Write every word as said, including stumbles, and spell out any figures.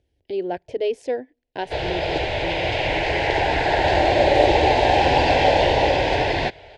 Any luck today, sir? Asked the